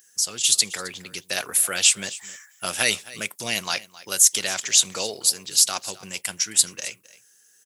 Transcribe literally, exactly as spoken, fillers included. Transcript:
So it's just encouraging to get that refreshment of, hey, make a plan. Like, let's get after some goals and just stop hoping they come true someday.